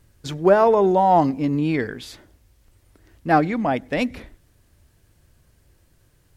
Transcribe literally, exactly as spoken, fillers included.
is well along in years. Now you might think,